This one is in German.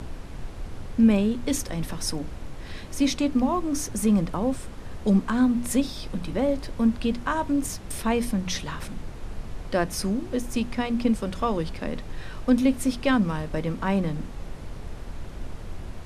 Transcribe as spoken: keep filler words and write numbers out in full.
May ist einfach so. Sie steht morgens singend auf, umarmt sich und die Welt und geht abends pfeifend schlafen. Dazu ist sie kein Kind von Traurigkeit und legt sich gern mal bei dem einen